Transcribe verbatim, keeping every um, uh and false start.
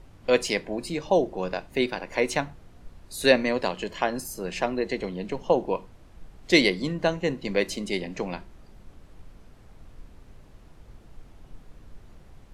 而且不计后果的非法的开枪，虽然没有导致他人死伤的这种严重后果，这也应当认定为情节严重了。